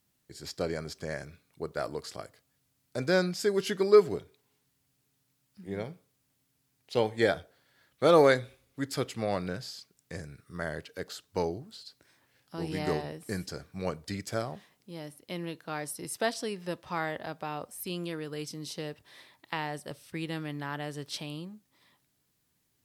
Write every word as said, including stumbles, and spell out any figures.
is to study, understand what that looks like. And then see what you can live with, you know? So, yeah. By the way, we touch more on this in Marriage Exposed, oh, where we yes. go into more detail. Yes, in regards to, especially the part about seeing your relationship as a freedom and not as a chain.